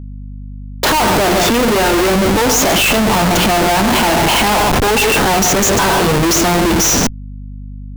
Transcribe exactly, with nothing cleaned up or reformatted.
Top bacteria removal session on Terra have helped push prices up in recent weeks.